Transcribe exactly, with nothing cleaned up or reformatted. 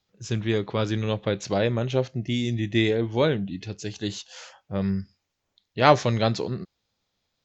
sind wir quasi nur noch bei zwei Mannschaften, die in die D E L wollen, die tatsächlich, ähm, ja, von ganz unten